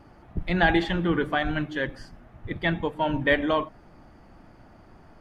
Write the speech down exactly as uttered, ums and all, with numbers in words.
In addition to refinement checks, it can perform deadlock